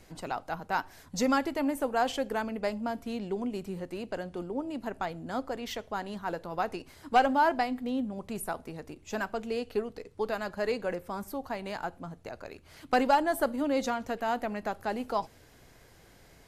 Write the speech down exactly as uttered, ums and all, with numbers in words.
ચલાવતા હતા, જે માટે તેમણે સૌરાષ્ટ્ર ગ્રામીણ બેંકમાંથી લોન લીધી હતી, પરંતુ લોનની ભરપાઈ ન કરી શકવાની હાલત હોવાથી વારંવાર બેંકની નોટિસ આવતી હતી, જેના પગલે ખેડૂતે પોતાના ઘરે ગળે ફાંસો ખાઈને આત્મહત્યા કરી. પરિવારના સભ્યોને જાણ થતાં તેમણે તાત્કાલિક